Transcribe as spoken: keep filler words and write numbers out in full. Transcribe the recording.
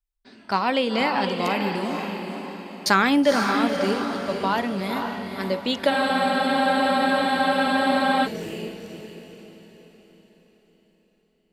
காலையில் அது வாடிடும். சாயந்தரம் ஆகுது. இப்போ பாருங்க அந்த பீக்கா